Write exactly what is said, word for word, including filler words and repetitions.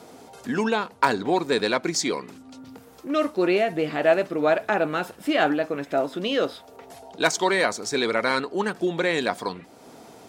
Lula al borde de la prisión. Norcorea dejará de probar armas si habla con Estados Unidos. Las Coreas celebrarán una cumbre en la frontera